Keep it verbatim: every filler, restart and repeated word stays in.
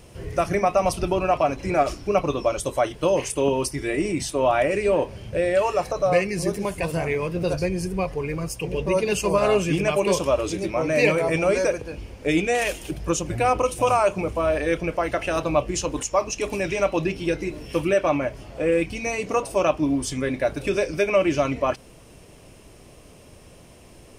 Τα χρήματά μας δεν μπορούν να πάνε. Τι να, πού να πρωτοπάνε, στο φαγητό, στο, στη ΔΕΗ, στο αέριο, ε, όλα αυτά τα. Μπαίνει ζήτημα καθαριότητας, μπαίνει ζήτημα απολύμανσης. Το ποντίκι είναι σοβαρό ζήτημα. Είναι πολύ σοβαρό ζήτημα. Ναι, εννοείται. Είναι, προσωπικά πρώτη φορά έχουμε πάει, έχουν πάει κάποια άτομα πίσω από τους πάγκους και έχουν δει ένα ποντίκι γιατί το βλέπαμε. Ε, και είναι η πρώτη φορά που συμβαίνει κάτι τέτοιο. Δεν, δεν γνωρίζω αν υπάρχει.